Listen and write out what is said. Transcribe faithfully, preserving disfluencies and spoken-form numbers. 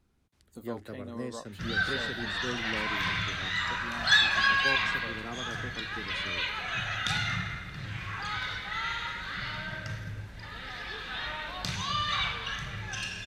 I el taverners sentia créixer dins d'ell l'odi incontrolat. A poc s'apoderava de tot el que era seu.